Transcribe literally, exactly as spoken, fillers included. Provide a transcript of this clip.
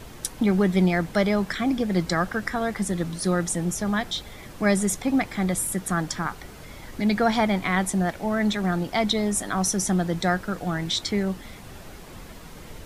your wood veneer, but it'll kind of give it a darker color because it absorbs in so much, whereas this pigment kind of sits on top. I'm going to go ahead and add some of that orange around the edges and also some of the darker orange too.